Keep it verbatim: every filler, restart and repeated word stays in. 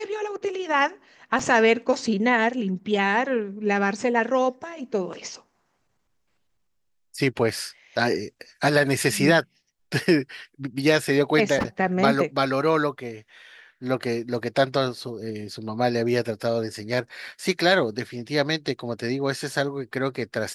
vio la utilidad a saber cocinar, limpiar, lavarse la ropa y todo eso. Sí, pues, a, eh, a la Mm, necesidad. Ya se dio cuenta, valo- exactamente. valoró lo que, lo que, lo que tanto su, eh, su mamá le había tratado de enseñar. Sí, claro, definitivamente, como te digo, eso es algo que creo que